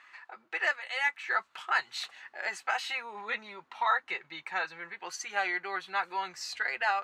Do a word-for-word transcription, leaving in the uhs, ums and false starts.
a bit of an extra punch, especially when you park it, because when people see how your door's not going straight out,